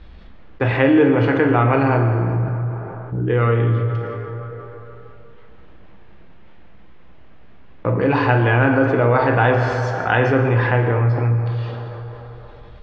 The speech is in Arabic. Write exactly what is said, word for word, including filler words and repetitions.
تحل المشاكل اللي عملها ال إيه آي. طب ايه الحل؟ يعني انا دلوقتي لو واحد عايز عايز ابني حاجة مثلا